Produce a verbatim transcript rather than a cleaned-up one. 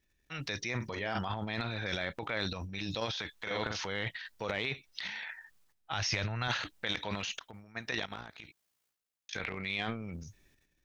bastante tiempo ya, más o menos desde la época del dos mil doce, creo que fue por ahí, hacían unas pele- cono- comúnmente llamadas aquí, se reunían